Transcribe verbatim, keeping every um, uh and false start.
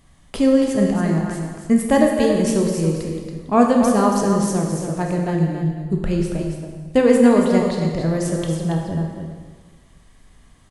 Achilles and Ajax, instead of being associated, are themselves in the service of Agamemnon, who pays them. There is no objection to Aristotle's method.